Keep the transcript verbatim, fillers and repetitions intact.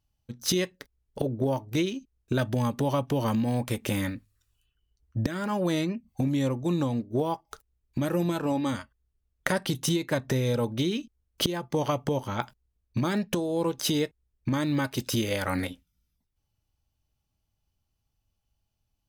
cik ogwokgi labongo apoka apoka mo keken. Dano weng omyero gunong gwok marom aroma ka kitye ka terogi ki apoka apoka man turo cik man ma kityeroni.